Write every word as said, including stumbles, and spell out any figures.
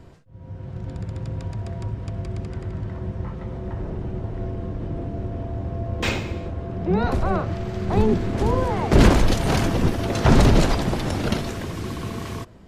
Uh-uh, I'm cool.